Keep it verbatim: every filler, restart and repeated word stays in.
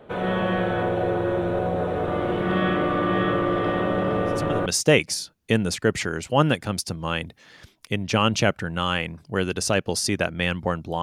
Some of the mistakes in the scriptures, one that comes to mind in John chapter nine, where the disciples see that man born blind.